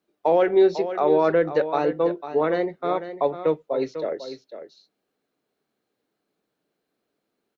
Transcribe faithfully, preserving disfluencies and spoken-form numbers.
AllMusic awarded the album one and a half out of five stars.